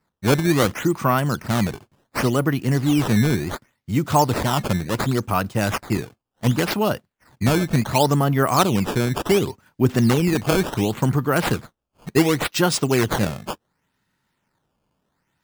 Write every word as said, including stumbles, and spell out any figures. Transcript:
Whether you love true crime or comedy, celebrity interviews or news, you call the shots on what's in your podcast too. And guess what? Now you can call them on your auto insurance too, with the Name Your Price tool from Progressive. It works just the way it sounds.